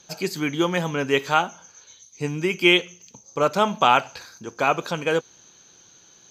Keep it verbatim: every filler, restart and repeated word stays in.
आज की इस वीडियो में हमने देखा हिंदी के प्रथम पाठ जो काव्यखंड का जो